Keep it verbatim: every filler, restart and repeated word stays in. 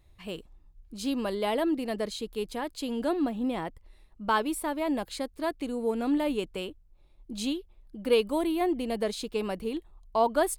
आहे, जी मल्याळम दिनदर्शिकेच्या चिंगम महिन्यात बाविसाव्या नक्षत्र तिरुवोनमला येते, जी ग्रेगोरियन दिनदर्शिकेमधील ऑगस्ट